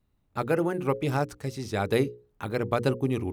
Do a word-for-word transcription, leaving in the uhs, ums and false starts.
اگر وۄنۍ رۄپیہِ ہتھ کھسہِ زیادے اگر بدل کُنہِ روٹ۔